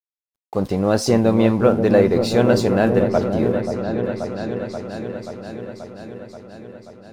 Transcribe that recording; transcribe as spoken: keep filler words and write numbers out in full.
Continúa siendo miembro de la Dirección Nacional del partido.